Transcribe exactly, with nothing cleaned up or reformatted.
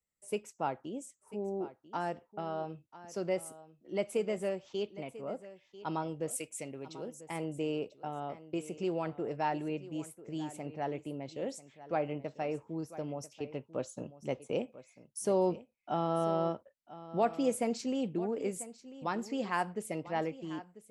six parties who are, um, so there's, let's say there's a hate network among the six individuals, and they uh, basically want to evaluate these three centrality measures to identify who's the most hated person, let's say. So uh, what we essentially do is, once we have the centrality